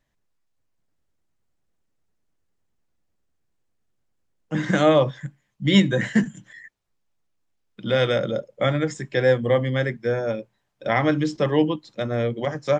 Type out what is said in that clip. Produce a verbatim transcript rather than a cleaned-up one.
اه. مين ده؟ لا لا لا، انا نفس الكلام، رامي مالك ده عمل مستر روبوت. انا واحد صاحبي